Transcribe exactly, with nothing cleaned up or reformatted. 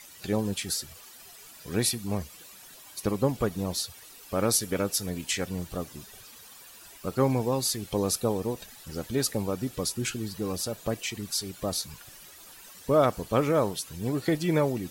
Смотрел на часы. Уже седьмой. С трудом поднялся. Пора собираться на вечернюю прогулку. Пока умывался и полоскал рот, за плеском воды послышались голоса падчерицы и пасынка. «Папа, пожалуйста, не выходи на улицу.